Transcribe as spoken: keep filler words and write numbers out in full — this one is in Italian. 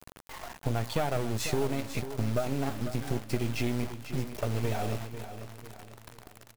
una chiara allusione e condanna di tutti i regimi dittatoriali.